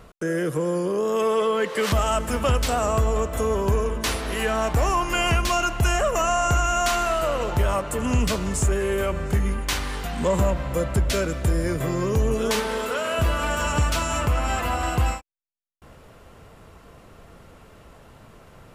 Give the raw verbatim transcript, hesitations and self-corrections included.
हो एक बात बताओ तो, यादों में मरते हो क्या तुम हमसे अब भी मोहब्बत करते हो?